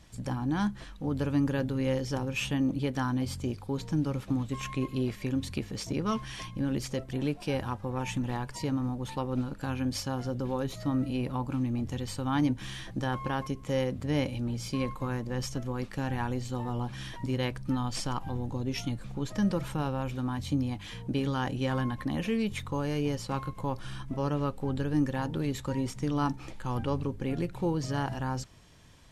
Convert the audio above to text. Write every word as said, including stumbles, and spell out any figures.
dana. U Drvengradu je završen jedanaesti Kustendorf muzički i filmski festival. Imali ste prilike, a po vašim reakcijama mogu slobodno da kažem sa zadovoljstvom i ogromnim interesovanjem, da pratite dve emisije koje je dvesta dva realizovala direktno sa ovogodišnjeg Kustendorfa. Vaš domaćin je bila Jelena Knežević, koja je svakako boravak u Drvengradu iskoristila kao dobru priliku za razvoj